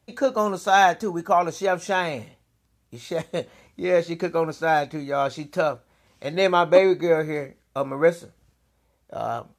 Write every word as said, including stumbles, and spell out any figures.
She cook on the side too. We call her Chef Shane. Yeah, she cook on the side too, y'all. She tough. And then my baby girl here, uh, Marissa. Uh,